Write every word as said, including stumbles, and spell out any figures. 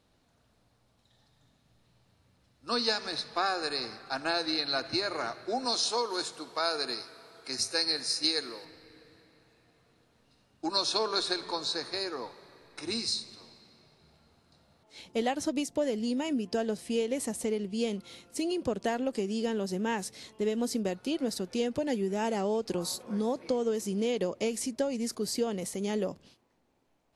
No llames Padre a nadie en la tierra, uno solo es tu Padre que está en el cielo. Uno solo es el consejero, Cristo. El arzobispo de Lima invitó a los fieles a hacer el bien, sin importar lo que digan los demás. Debemos invertir nuestro tiempo en ayudar a otros. No todo es dinero, éxito y discusiones, señaló.